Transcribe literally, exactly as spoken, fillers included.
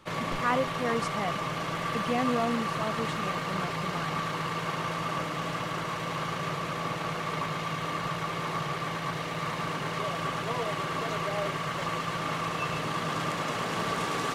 He patted Harry's head, began rowing his father's hand, and left the mine.